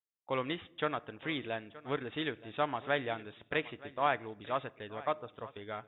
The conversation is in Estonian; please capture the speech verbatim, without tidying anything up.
Kolumnist Jonathan Freedland võrdles hiljuti samas väljaandes Brexitit aegluubis aset leidva katastroofiga